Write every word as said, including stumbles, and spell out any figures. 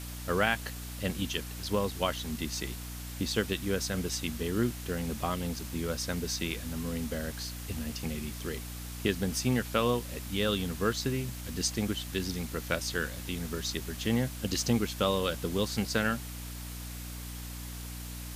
Iraq, and Egypt, as well as Washington, D C He served at U S Embassy Beirut during the bombings of the U S Embassy and the Marine Barracks in nineteen eighty-three. He has been Senior Fellow at Yale University, a Distinguished Visiting Professor at the University of Virginia, a Distinguished Fellow at the Wilson Center,